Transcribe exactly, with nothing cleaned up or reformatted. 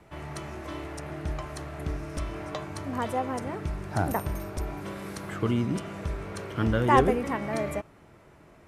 ভাজা ভাজা হ্যাঁ দাও ছড়িয়ে দিই ঠান্ডা হয়ে যাবে তাড়াতাড়ি ঠান্ডা হয়ে যাবে